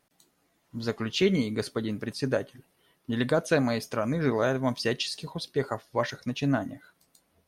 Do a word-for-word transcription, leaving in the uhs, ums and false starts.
В заключение, господин Председатель, делегация моей страны желает вам всяческих успехов в ваших начинаниях.